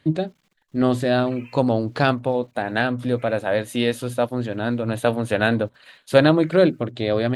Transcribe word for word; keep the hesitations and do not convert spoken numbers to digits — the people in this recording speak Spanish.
no sea un, como un campo tan amplio para saber si eso está funcionando o no está funcionando. Suena muy cruel porque obviamente